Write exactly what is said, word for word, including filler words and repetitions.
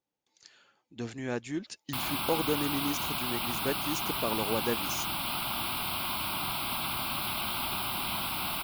Devenu adulte, il fut ordonné ministre d'une église baptiste par le roi Davis.